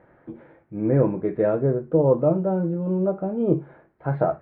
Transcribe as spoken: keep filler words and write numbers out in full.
目を向けてあげると、だんだん自分の中に他者